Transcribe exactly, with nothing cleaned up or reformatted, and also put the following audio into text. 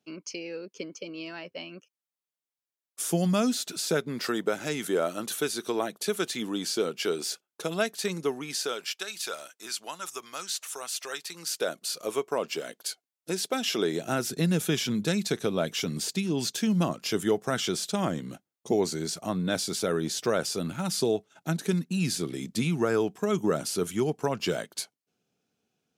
to continue, I think. For most sedentary behavior and physical activity researchers, collecting the research data is one of the most frustrating steps of a project, especially as inefficient data collection steals too much of your precious time, causes unnecessary stress and hassle, and can easily derail progress of your project.